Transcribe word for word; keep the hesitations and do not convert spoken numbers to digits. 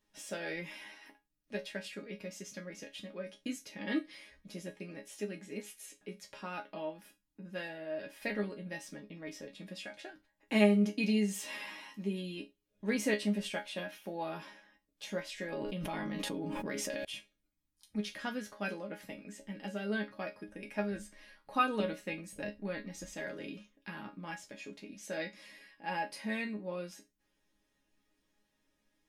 So the Terrestrial Ecosystem Research Network is TERN, which is a thing that still exists. It's part of the Federal Investment in Research Infrastructure, and it is the research infrastructure for terrestrial environmental research, which covers quite a lot of things. And as I learnt quite quickly, it covers quite a lot of things that weren't necessarily uh, my specialty. So uh, TERN was